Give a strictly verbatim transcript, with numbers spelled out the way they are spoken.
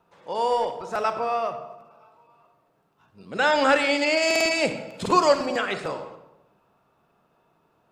Oh, pasal apa? Menang hari ini, turun minyak esok.